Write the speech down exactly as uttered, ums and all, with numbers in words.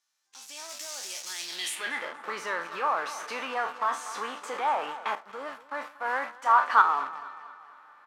Availability at Langham is limited. Reserve your Studio Plus suite today at live preferred dot com.